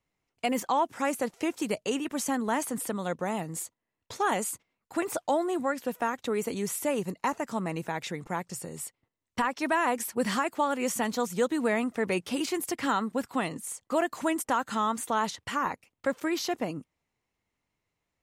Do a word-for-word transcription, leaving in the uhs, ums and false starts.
And is all priced at fifty to eighty percent less than similar brands. Plus, Quince only works with factories that use safe and ethical manufacturing practices. Pack your bags with high-quality essentials you'll be wearing for vacations to come with Quince. Go to quince.com slash pack for free shipping.